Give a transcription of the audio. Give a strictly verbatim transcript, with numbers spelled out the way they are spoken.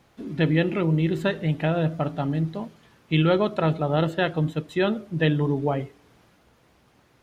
Debían reunirse en cada departamento y luego trasladarse a Concepción del Uruguay.